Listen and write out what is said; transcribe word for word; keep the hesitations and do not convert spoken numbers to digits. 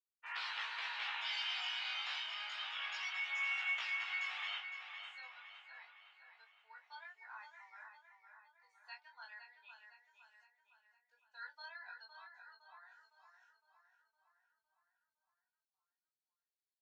letter of your eye color, the second letter of your name, the third letter of the month you were born,